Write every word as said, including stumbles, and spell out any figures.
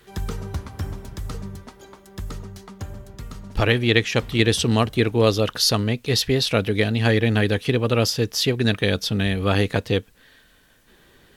Բարև երեքշաբթի երեսուն մարտ երկու հազար քսանմեկ S B S ռադիոգյանի հայերեն հայրաքիրը պատրաստեց եւ կներկայացնե Վահե Կաթեփ